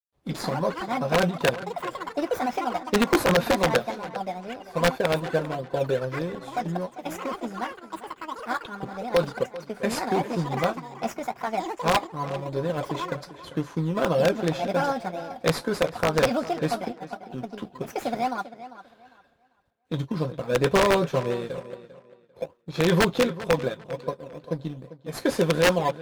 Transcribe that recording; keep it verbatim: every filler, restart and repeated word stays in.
Il s'en moque radicalement. Et du coup, ça m'a fait Gambert. Et du coup, ça m'a fait Gambert. Ça m'a fait radicalement gamberger sur... Est-ce que Fujima... Ah, à un moment donné... Oh, dis pas. Est-ce que Fujima... Est-ce que ça traverse... Ah, à un moment donné, réfléchis comme ça. Est-ce que Fujima réfléchit comme ça? Est-ce que ça traverse l'esprit de tout côté? Est-ce que c'est vraiment... Et du coup, j'en ai parlé à l'époque, j'en ai... J'ai évoqué le problème, entre, entre guillemets. Est-ce que c'est vraiment un